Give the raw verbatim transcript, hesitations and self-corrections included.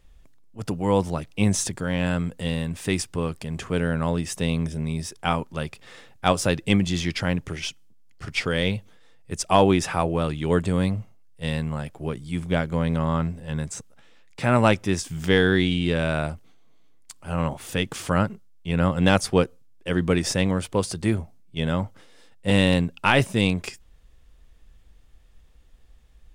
with the world like Instagram and Facebook and Twitter and all these things and these out like outside images you're trying to per- portray, it's always how well you're doing and like what you've got going on. And it's kind of like this very, uh, I don't know, fake front, you know, and that's what everybody's saying we're supposed to do, you know? And I think